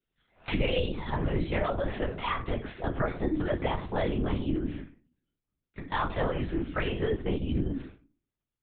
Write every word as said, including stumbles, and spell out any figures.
Today, I'm going to share all the different tactics a person who is gaslighting might use. I'll tell you some phrases they use